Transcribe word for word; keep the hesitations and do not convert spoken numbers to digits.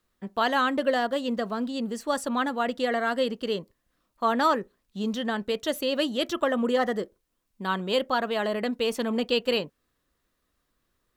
பல ஆண்டுகளாக இந்த வங்கியின் விசுவாசமான வாடிக்கையாளராக இருக்கிறேன், ஆனால் இன்று நான் பெற்ற சேவை ஏற்றுக்கொள்ள முடியாதது. நான் மேற்பார்வையாளரிடம் பேசணும்னு கேக்குறேன்!